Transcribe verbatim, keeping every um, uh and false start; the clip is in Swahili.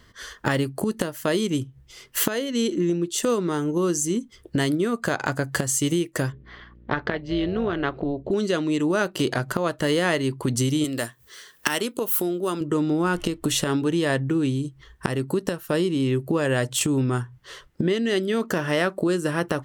Alikuta faili. Faili lilimchoma ngozi na nyoka akakasirika. Akajiinua na kuukunja mwili wake akawa tayari kujilinda. Alipofungua mdomo wake kushambulia adui, alikuta faili lilikuwa la chuma. Meno ya nyoka hayakuweza hata